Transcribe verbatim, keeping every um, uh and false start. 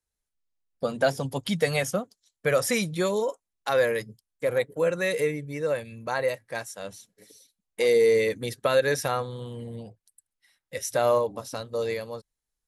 contrasta un poquito en eso, pero sí, yo, a ver, que recuerde, he vivido en varias casas. Eh, mis padres han estado pasando, digamos,